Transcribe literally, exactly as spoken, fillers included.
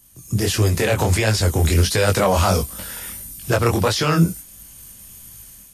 de su entera confianza, con quien usted ha trabajado. La preocupación